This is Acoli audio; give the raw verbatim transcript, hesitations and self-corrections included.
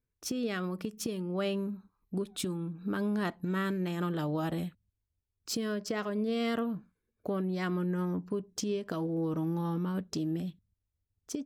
Ci yamo ki ceng weng gucung ma ngat man neno lawote. Ceng ocako nyero kun yamo nongo pud tye ka wuro ngo ma otime.